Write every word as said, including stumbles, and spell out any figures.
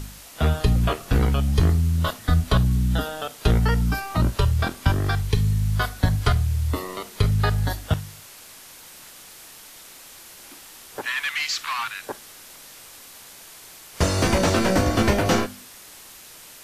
Spotted.